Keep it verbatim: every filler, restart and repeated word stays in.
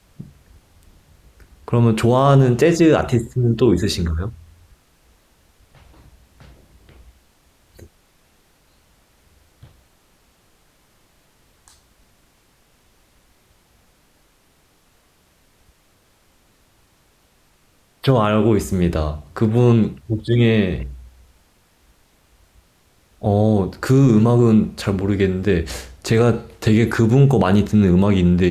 그러면 좋아하는 재즈 아티스트는 또 있으신가요? 저 알고 있습니다. 그분 곡 중에 어, 그 음악은 잘 모르겠는데 제가 되게 그분 거 많이 듣는 음악이 있는데